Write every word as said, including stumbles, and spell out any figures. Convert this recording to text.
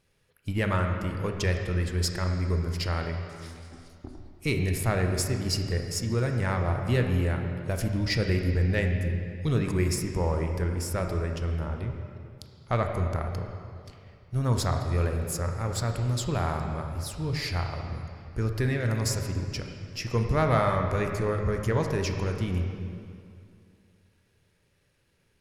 i diamanti oggetto dei suoi scambi commerciali. E nel fare queste visite si guadagnava via via la fiducia dei dipendenti. Uno di questi, poi, intervistato dai giornali, ha raccontato: non ha usato violenza, ha usato una sola arma, il suo charme, per ottenere la nostra fiducia. Ci comprava parecchie volte dei cioccolatini.